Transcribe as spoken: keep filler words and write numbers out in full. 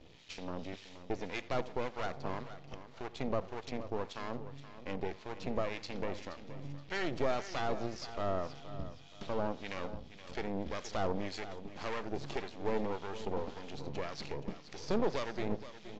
is an eight by twelve rap tom, fourteen by fourteen floor tom, and a fourteen by eighteen bass drum. Very jazz sizes, uh, along, you know, fitting that style of music. However, this kit is way more versatile than just a jazz kit. The cymbals that are being